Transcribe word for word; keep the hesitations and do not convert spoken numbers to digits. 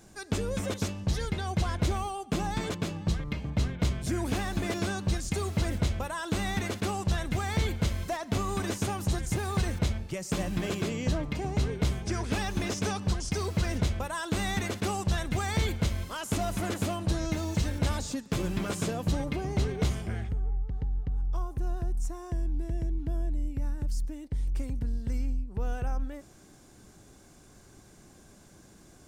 Guess that made it okay. You had me stuck on stupid, but I let it go that way. I suffered from delusion, I should put myself away. All the time and money I've spent, can't believe what I meant.